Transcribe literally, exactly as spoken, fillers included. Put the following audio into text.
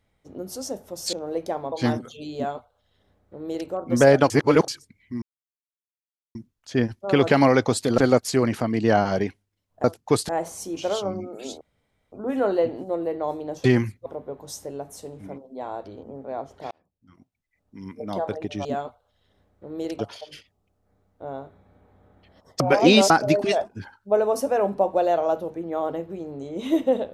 Non so se fosse, non le chiamano sì. magia, non mi ricordo. Beh, se no, se volevo... sì, no, che lo chiamano le costellazioni familiari. Eh, Cost... eh sì, però non... lui non le, non le nomina, cioè sì. proprio costellazioni familiari, in realtà. No, no perché ci sono... Non mi ricordo. Eh. Vabbè, eh, no, di qui... volevo sapere un po' qual era la tua opinione, quindi...